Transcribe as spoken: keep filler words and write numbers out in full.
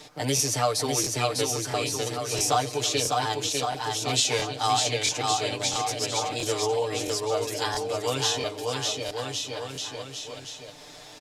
And this is how it's always been. Discipleship and mission are inextricably linked. It's not either or, it's both and. Worship, worship, worship, worship.